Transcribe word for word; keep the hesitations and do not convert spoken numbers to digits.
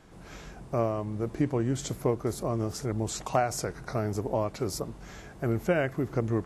Um, that people used to focus on the sort of most classic kinds of autism. And in fact, we've come to a